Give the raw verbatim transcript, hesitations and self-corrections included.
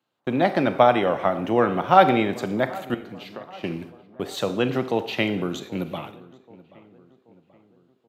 The neck and the body are Honduran mahogany, and it's a neck-through construction with cylindrical chambers in the body.